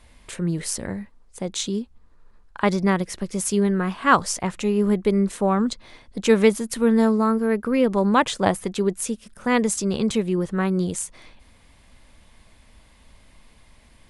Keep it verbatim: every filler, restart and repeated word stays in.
"From you, sir," said she. "I did not expect to see you in my house after you had been informed that your visits were no longer agreeable, much less that you would seek a clandestine interview with my niece."